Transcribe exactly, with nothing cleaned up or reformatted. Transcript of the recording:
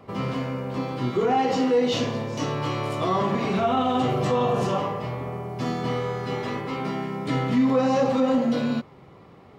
Congratulations on behalf of us all. If you ever need